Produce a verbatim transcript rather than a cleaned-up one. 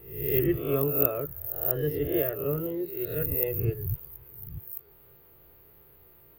David Youngblood as the city attorney is Richard Neville.